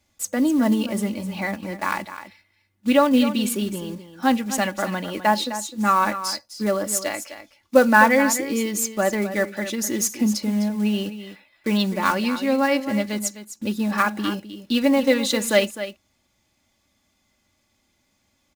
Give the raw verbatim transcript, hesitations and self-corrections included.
spending money isn't inherently bad. We don't need to be saving one hundred percent of our money. That's just not realistic. What matters is whether your purchase is continually bringing value to your life and if it's making you happy. Even if it was just like